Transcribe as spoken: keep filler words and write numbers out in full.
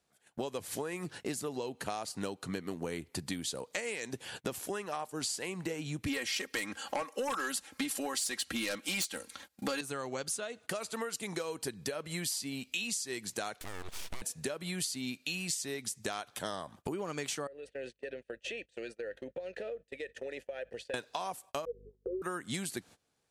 Well, the Fling is the low-cost, no-commitment way to do so. And the Fling offers same-day U P S shipping on orders before six p.m. Eastern. But is there a website? Customers can go to W C E sigs dot com. That's W C E sigs dot com. But we want to make sure our listeners get them for cheap. So is there a coupon code to get twenty-five percent off of order? Use the